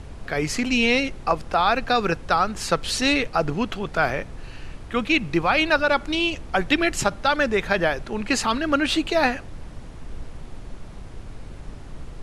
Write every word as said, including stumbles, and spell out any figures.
का। इसीलिए अवतार का वृत्तांत सबसे अद्भुत होता है, क्योंकि डिवाइन अगर अपनी अल्टीमेट सत्ता में देखा जाए तो उनके सामने मनुष्य क्या है?